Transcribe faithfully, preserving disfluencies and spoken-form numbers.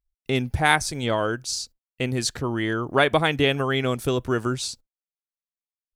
in passing yards in his career, right behind Dan Marino and Phillip Rivers.